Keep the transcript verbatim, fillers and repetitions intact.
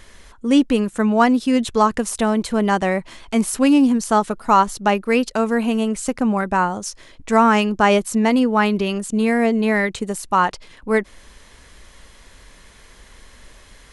leaping from one huge block of stone to another, and swinging himself across by great overhanging sycamore boughs, drawing by its many windings nearer and nearer to the spot where it